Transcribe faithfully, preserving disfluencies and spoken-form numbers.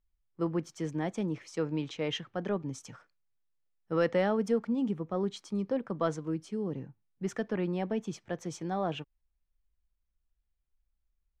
Вы будете знать о них все в мельчайших подробностях. В этой аудиокниге вы получите не только базовую теорию, без которой не обойтись в процессе налаживания,